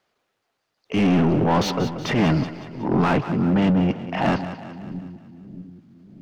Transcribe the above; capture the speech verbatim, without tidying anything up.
It was a tent like many at